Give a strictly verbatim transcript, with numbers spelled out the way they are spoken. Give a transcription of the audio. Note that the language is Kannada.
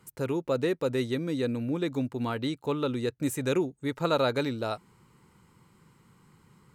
ಗ್ರಾಮಸ್ಥರು ಪದೇ ಪದೇ ಎಮ್ಮೆಯನ್ನು ಮೂಲೆಗುಂಪು ಮಾಡಿ ಕೊಲ್ಲಲು ಯತ್ನಿಸಿದರೂ ವಿಫಲರಾಗಲಿಲ್ಲ.